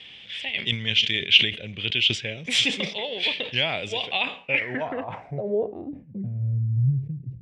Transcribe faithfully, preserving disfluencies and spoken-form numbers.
Same. In mir ste- schlägt ein britisches Herz. Oh. Ja, also... Wow. Äh, wow.